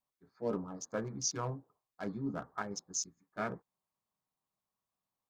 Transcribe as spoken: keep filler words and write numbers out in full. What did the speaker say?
que forma esta división ayuda a especificar